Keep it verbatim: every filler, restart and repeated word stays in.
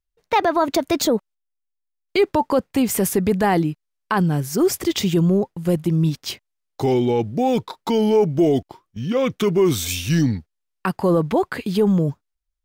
Тебе, вовче, втечу. І покотився собі далі, а назустріч йому ведмідь. Колобок, колобок, я тебе з'їм. А колобок йому.